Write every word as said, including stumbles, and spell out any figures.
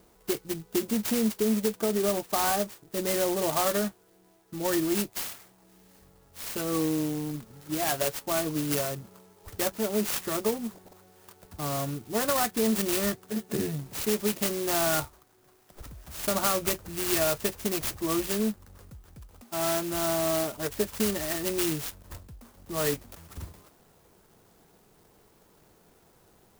They, they, they did change things. Difficulty level five. They made it a little harder, more elite. So yeah, that's why we uh, definitely struggled. Um, we're gonna rock the engineer. See if we can uh, somehow get the uh, fifteen explosion on uh, or fifteen enemies, like